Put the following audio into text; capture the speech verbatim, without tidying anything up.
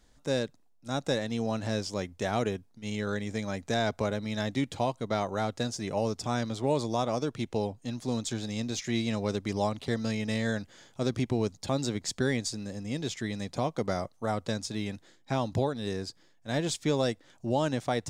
that not that anyone has like doubted me or anything like that, but I mean, I do talk about route density all the time, as well as a lot of other people, influencers in the industry, you know, whether it be Lawn Care Millionaire and other people with tons of experience in the, in the industry, and they talk about route density and how important it is. And I just feel like, one, if I